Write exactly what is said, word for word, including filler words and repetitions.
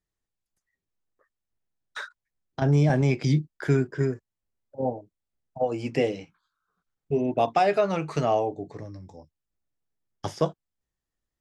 아니, 아니, 그, 그, 그, 어, 어, 이대. 그, 막 빨간 헐크 나오고 그러는 거. 봤어?